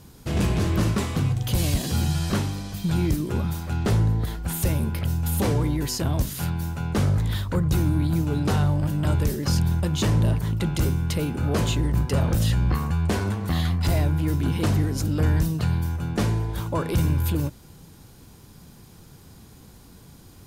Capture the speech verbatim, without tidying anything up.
Can you think for yourself? Or do you allow another's agenda to dictate what you're dealt? Have your behaviors learned or influenced?